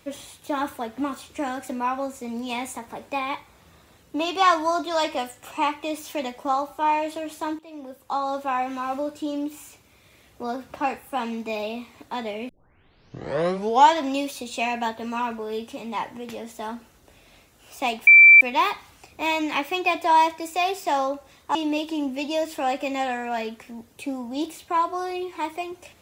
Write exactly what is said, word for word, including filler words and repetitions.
for stuff like monster trucks and marbles and yeah, stuff like that. Maybe I will do like a practice for the qualifiers or something with all of our marble teams, well, apart from the others. I have a lot of news to share about the Marble League in that video, so psyched for that. And I think that's all I have to say, so I'll be making videos for like another like two weeks probably, I think.